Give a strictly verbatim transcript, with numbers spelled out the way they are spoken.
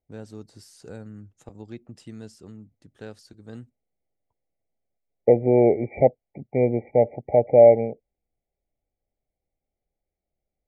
wer so das ähm, Favoritenteam ist, um die Playoffs zu gewinnen? Also ich habe mir das mal vor ein paar Tagen